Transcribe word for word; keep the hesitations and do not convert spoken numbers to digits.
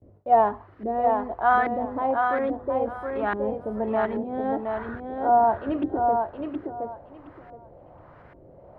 Ya, dan uh, the high princess yang sebenarnya uh, ini bisa uh, ini bisa